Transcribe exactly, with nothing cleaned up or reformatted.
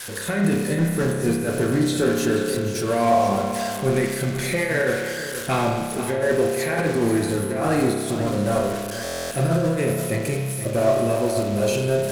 The kind of inferences that the researcher can draw on when they compare um, variable categories or values to one another. Another way of thinking about levels of measurement